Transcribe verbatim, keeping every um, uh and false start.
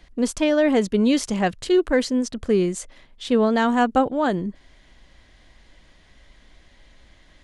Miss Taylor has been used to have two persons to please. She will now have but one.